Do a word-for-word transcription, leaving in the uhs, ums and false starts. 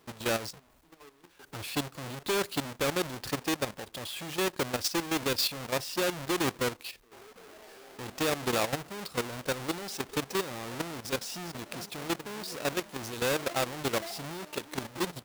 jazz. Un fil conducteur qui nous permet de traiter d'importants sujets comme la ségrégation raciale de l'époque. Au terme de la rencontre, l'intervenant s'est prêté à un long exercice de questions-réponses avec les élèves avant de leur signer quelques dédicaces.